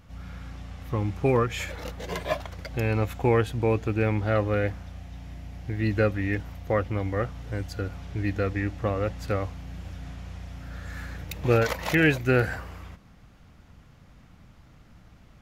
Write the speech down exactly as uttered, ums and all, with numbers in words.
from Porsche, and of course both of them have a V W part number. It's a V W product. So, but here's the